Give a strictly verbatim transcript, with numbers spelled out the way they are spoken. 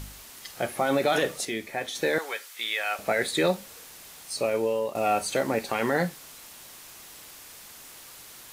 I finally got it to catch there with the uh, fire steel. So I will uh, start my timer.